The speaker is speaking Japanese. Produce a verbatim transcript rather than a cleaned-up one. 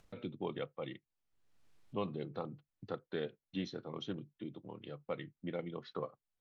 っていうところでやっぱり飲んで歌、歌って人生楽しむっていうところにやっぱり南の人は